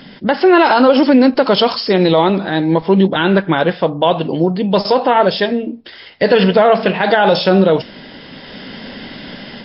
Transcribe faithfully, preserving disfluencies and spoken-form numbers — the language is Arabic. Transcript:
بس انا لا، انا بشوف ان انت كشخص يعني لو عن المفروض يبقى عندك معرفه ببعض الامور دي ببساطه، علشان انت مش بتعرف في الحاجه علشان